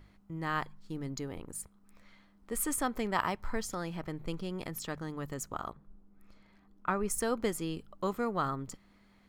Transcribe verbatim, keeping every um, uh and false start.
not human doings. This is something that I personally have been thinking and struggling with as well. Are we so busy, overwhelmed,